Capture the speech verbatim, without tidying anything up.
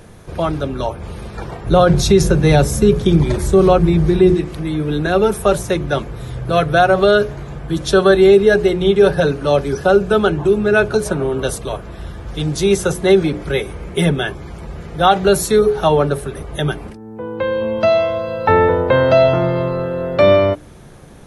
upon them, Lord. Lord Jesus, they are seeking you. So Lord, we believe that you will never forsake them. Lord, wherever, whichever area they need your help, Lord, you help them and do miracles and wonders, Lord. In Jesus' name we pray. Amen. God bless you. Have a wonderful day. Amen.